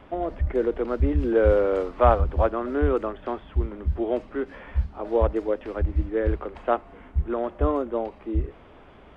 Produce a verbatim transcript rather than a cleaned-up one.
Que l'automobile euh, va droit dans le mur, dans le sens où nous ne pourrons plus avoir des voitures individuelles comme ça longtemps. Donc